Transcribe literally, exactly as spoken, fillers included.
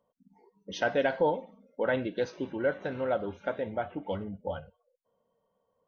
Esaterako, oraindik ez dut ulertzen nola dauzkaten batzuk Olinpoan.